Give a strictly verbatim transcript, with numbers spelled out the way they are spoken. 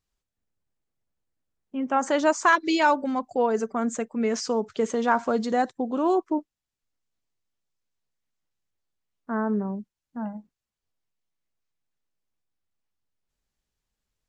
Então você já sabia alguma coisa quando você começou, porque você já foi direto pro grupo? Ah, não. É.